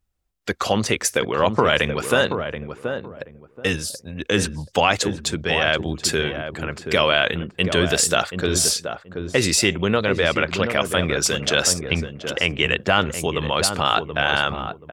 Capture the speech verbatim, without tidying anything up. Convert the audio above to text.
the context that the we're context operating that within, we're operating within is is vital is to be vital able to, to be able kind of to go out and, and do this stuff, because as you said, we're not going to be able to click our fingers and just and, and get it done for the most part. Um,